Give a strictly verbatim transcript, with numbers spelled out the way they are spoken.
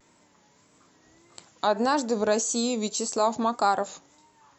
однажды в россии вячеслав макаров